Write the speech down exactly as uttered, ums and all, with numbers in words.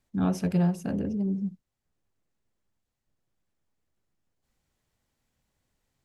Nossa, graças a Deus.